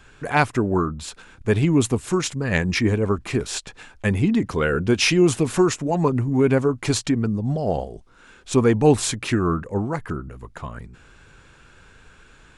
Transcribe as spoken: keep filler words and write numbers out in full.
afterwards that he was the first man she had ever kissed, and he declared that she was the first woman who had ever kissed him in the mall, so they both secured a record of a kind.